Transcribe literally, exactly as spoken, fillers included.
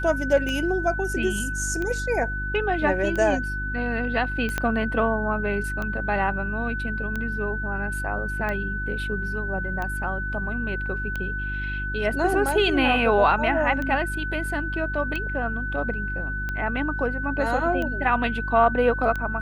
tua vida ali e não vai conseguir se, se mexer. Sim, mas eu já é fiz verdade? isso. Eu já fiz. Quando entrou uma vez, quando eu trabalhava à noite, entrou um besouro lá na sala, eu saí, deixei o besouro lá dentro da sala, do tamanho medo que eu fiquei. E as não, pessoas riem, né? Eu, a minha raiva é que elas riem pensando que eu tô brincando. Não tô brincando. É a mesma coisa que uma pessoa não. que tem trauma de cobra e eu colocar uma